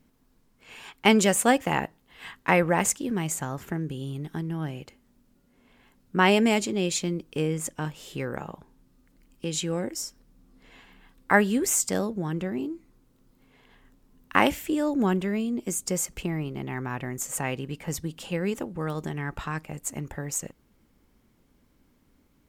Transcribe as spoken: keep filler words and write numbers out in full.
And just like that, I rescue myself from being annoyed. My imagination is a hero. Is yours? Are you still wondering? I feel wondering is disappearing in our modern society because we carry the world in our pockets and purses.